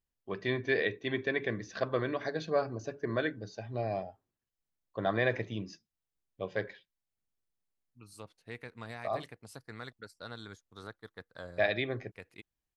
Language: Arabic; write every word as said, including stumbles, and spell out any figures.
والتيم الت- التيم التاني كان بيستخبى منه حاجه شبه مساكة الملك، بس احنا كنا عاملينها كتيمز لو فاكر. بالظبط، هي كانت، ما هي عيتهيألي صح. كانت مساكة الملك، بس انا اللي مش متذكر كانت آه تقريبا كانت كانت ايه.